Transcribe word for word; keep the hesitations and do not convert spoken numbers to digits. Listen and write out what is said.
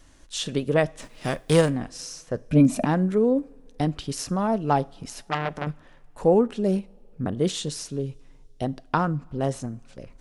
She regret her illness, said Prince Andrew, and he smiled like his father, coldly, maliciously, and unpleasantly.